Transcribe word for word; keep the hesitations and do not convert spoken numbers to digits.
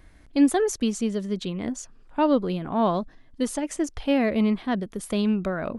In some species of the genus, probably in all, the sexes pair and inhabit the same burrow.